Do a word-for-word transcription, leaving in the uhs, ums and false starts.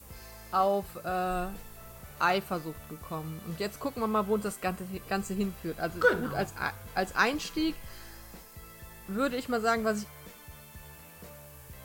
auf äh, Eifersucht gekommen. Und jetzt gucken wir mal, wo uns das Ganze, Ganze hinführt. Also genau. Gut, als, als Einstieg würde ich mal sagen, was ich